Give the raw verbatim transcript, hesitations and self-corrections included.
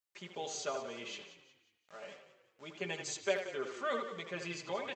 people's salvation. Right? We can inspect their fruit because he's going to